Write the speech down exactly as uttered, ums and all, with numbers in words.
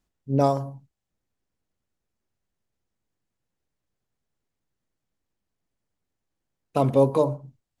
No, tampoco.